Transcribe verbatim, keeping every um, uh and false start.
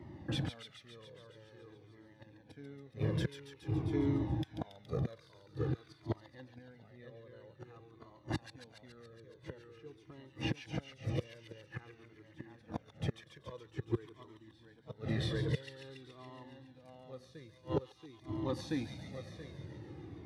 Two, two, two, two, two. Um, so that's, that's my engineering vehicle, and I will have about half mil here, transfer shield strength, and then have two, two, two other two great abilities. And um, let's see, let's see, let's see, let's see.